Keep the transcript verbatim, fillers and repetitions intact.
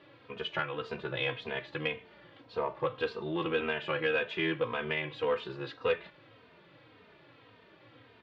I'm just trying to listen to the amps next to me. So I'll put just a little bit in there so I hear that too, but my main source is this click.